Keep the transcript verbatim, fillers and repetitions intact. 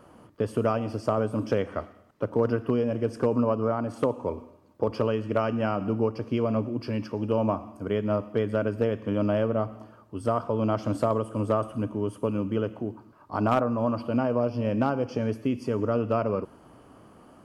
te suradnji sa Savezom Čeha. Također tu je energetska obnova dvorane Sokol. Počela je izgradnja dugo očekivanog učeničkog doma vrijedna pet zarez devet milijuna eura u zahvalu našem saborskom zastupniku gospodinu Bileku, a naravno ono što je najvažnije, najveća investicija u gradu Daruvaru.